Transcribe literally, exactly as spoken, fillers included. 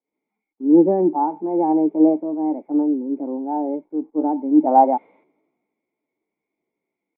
museum park में जाने के लिए तो मैं रिकमेंड नहीं करूँगा, एक तो पूरा दिन चला जा